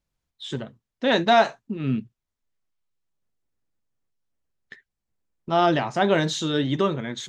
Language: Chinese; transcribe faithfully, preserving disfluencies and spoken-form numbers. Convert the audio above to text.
是的，对，但嗯，那两三个人吃一顿可能吃